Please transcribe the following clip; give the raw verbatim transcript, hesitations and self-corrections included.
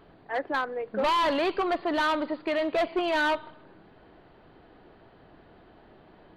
अस्सलाम वालेकुम। वालेकुम अस्सलाम मिसेस किरण, कैसी हैं आप?